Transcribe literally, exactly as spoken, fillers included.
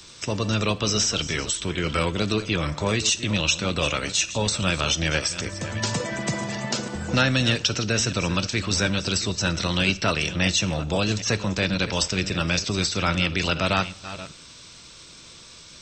Slobodna Evropa za Srbiju, u studiju u Beogradu Ivan Kojić i Miloš Teodorović. Ovo su najvažnije vesti. Najmanje četrdeset mrtvih u zemljotresu u centralnoj Italiji. Nećemo u Boljevce kontejnere postaviti na mestu gde su ranije bile barake.